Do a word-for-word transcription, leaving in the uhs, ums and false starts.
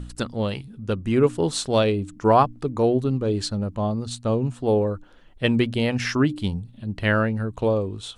Instantly, the beautiful slave dropped the golden basin upon the stone floor and began shrieking and tearing her clothes.